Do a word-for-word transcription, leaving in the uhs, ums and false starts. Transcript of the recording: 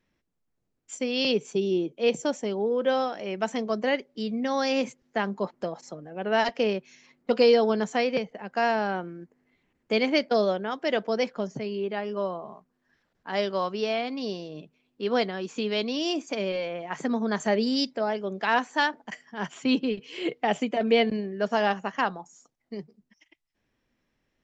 Sí, sí, eso seguro, eh, vas a encontrar y no es tan costoso. La verdad que yo que he ido a Buenos Aires, acá mm, tenés de todo, ¿no? Pero podés conseguir algo, algo bien y, y bueno, y si venís, eh, hacemos un asadito, algo en casa, así, así también los agasajamos.